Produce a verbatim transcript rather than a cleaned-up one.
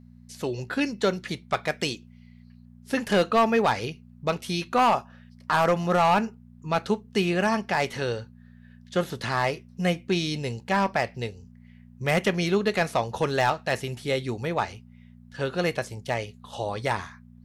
สูงขึ้นจนผิดปกติซึ่งเธอก็ไม่ไหวบางทีก็อารมณ์ร้อนมาทุบตีร่างกายเธอจนสุดท้ายในปีหนึ่งเก้าแปดหนึ่งแม้จะมีลูกด้วยกันสองคนแล้วแต่ซินเทียอยู่ไม่ไหวเธอก็เลยตัดสินใจขอหย่า